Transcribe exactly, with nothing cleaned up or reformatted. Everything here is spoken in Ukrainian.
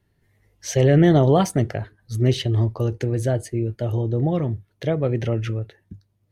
Селянина-власника, знищеного колективізацією та голодомором, треба відроджувати.